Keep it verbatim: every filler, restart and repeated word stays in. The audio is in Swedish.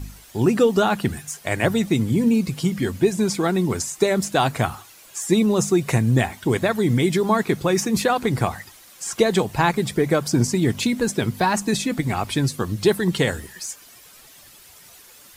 legal documents, and everything you need to keep your business running with Stamps dot com. Seamlessly connect with every major marketplace and shopping cart. Schedule package pickups and see your cheapest and fastest shipping options from different carriers.